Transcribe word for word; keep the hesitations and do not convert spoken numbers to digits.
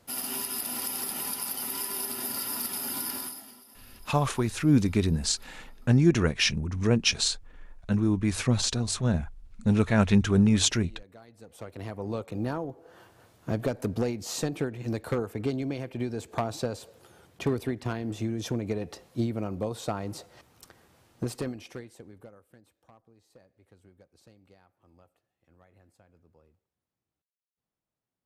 Halfway through the giddiness, a new direction would wrench us, and we would be thrust elsewhere and look out into a new street. Guides up so I can have a look, and now I've got the blade centered in the curve. Again, you may have to do this process two or three times. You just want to get it even on both sides. This demonstrates that we've got our fence properly set because we've got the same gap on left and right hand side of the blade.